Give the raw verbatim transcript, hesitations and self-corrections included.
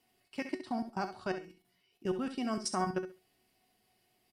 Quelque temps après, ils reviennent ensemble